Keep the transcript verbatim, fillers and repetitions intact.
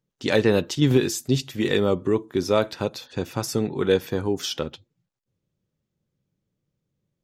Die Alternative ist nicht, wie Elmar Brok gesagt hat, Verfassung oder Verhofstadt.